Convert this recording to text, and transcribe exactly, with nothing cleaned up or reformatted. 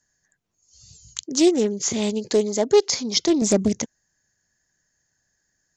День никто не забыт, ничто не забыто.